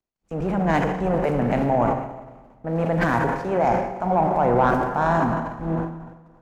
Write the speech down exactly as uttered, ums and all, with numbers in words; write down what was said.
สิ่งที่ทำงานทุกที่มันเป็นเหมือนกันหมดมันมีปัญหาทุกที่แหละต้องลองปล่อยวางบ้าง